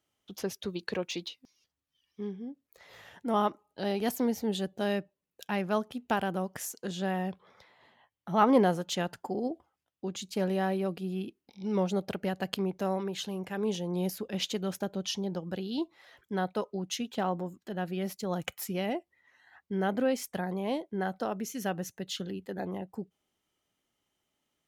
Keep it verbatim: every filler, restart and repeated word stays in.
tú cestu vykročiť. Mm-hmm. No a ja si myslím, že to je aj veľký paradox, že hlavne na začiatku učitelia jogy možno trpia takýmito myšlienkami, že nie sú ešte dostatočne dobrí na to učiť alebo teda viesť lekcie. Na druhej strane, na to, aby si zabezpečili teda nejakú